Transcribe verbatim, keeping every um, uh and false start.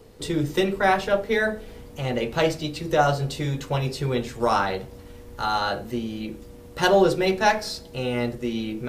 two thin crash up here, and a Paiste two thousand two twenty-two inch ride. Uh, the pedal is Mapex, and the